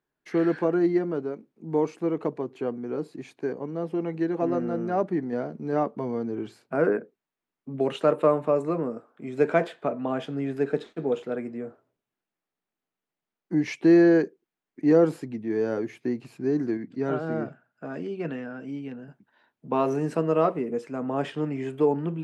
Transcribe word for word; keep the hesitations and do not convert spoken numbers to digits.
Şöyle parayı yemeden borçları kapatacağım biraz. İşte, ondan sonra geri kalanını ne Hımm. yapayım ya? Ne yapmamı önerirsin? Abi, borçlar falan fazla mı? Yüzde kaç pa maaşının yüzde kaçı borçlara gidiyor? üçte yarısı gidiyor ya. Üçte ikisi değil de yarısı gidiyor. Ha, ha, iyi gene ya, iyi gene. Bazı insanlar abi mesela maaşının yüzde onunu bile